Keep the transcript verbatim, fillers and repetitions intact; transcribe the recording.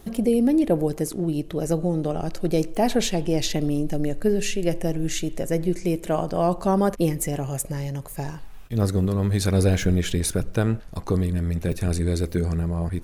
Idején mennyire volt ez újító, ez a gondolat, hogy egy társasági eseményt, ami a közösséget erősít, az együttlétre ad alkalmat, ilyen célra használjanak fel? Én azt gondolom, hiszen az elsőn is részt vettem, akkor még nem mint egyházi vezető, hanem a